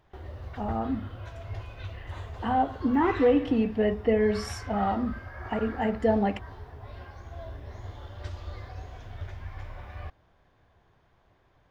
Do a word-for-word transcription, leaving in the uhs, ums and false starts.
Um, uh, not Reiki, but there's um, I, I've done like